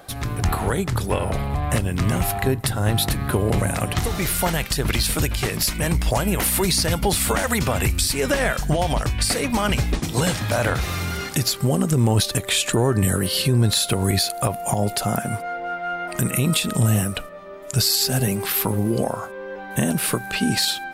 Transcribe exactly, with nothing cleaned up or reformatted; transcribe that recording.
a great glow, and enough good times to go around. There'll be fun activities for the kids and plenty of free samples for everybody. See you there. Walmart. Save money. Live better. It's one of the most extraordinary human stories of all time. An ancient land, the setting for war and for peace.